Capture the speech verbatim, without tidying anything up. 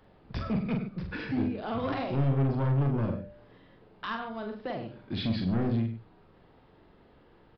D O A. What, what does wife look like? I don't want to say. Is she some Reggie?